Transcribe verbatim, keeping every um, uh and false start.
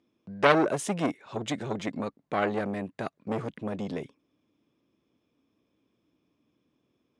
ꯗꯜ ꯑꯁꯤꯒꯤ ꯍꯧꯖꯤꯛ ꯍꯧꯖꯤꯛꯃꯛ ꯄꯥꯔꯂꯤꯌꯥꯃꯦꯟꯠꯇ ꯃꯤꯍꯨꯠ ꯃꯔꯤ ꯂꯩ꯫